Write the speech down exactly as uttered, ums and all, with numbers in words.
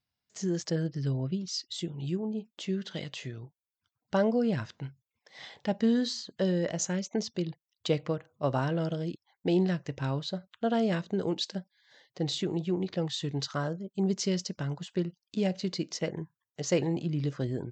Tid og sted Hvidovre Avis, syvende juni to tusind og treogtyve. Banko i aften. Der bydes øh, af seksten spil, jackpot og varelotteri med indlagte pauser, når der i aften onsdag den syvende juni klokken sytten tredive inviteres til bankospil i aktivitetshallen salen i Lille Friheden.